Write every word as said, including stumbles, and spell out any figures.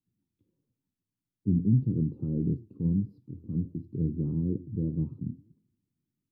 Im unteren Teil des Turms befand sich der Saal der Wachen.